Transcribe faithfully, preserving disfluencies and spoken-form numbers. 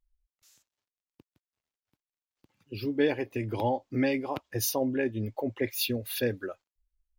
Joubert était grand, maigre et semblait d'une complexion faible.